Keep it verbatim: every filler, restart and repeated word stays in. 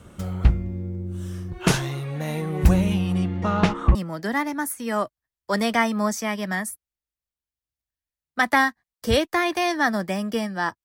に戻られますようお願い申し上げます。また、携帯電話の電源は